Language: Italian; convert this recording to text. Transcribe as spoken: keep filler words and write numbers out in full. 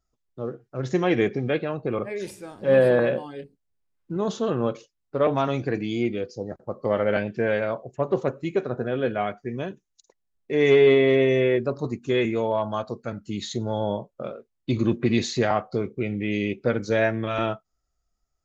Non avresti mai detto, invecchiano anche loro. Hai visto? Non solo Eh, noi. Non sono noi, però mano incredibile, cioè, mi ha fatto guarda, veramente, ho fatto fatica a trattenere le lacrime e dopodiché io ho amato tantissimo eh, i gruppi di Seattle, quindi per Jam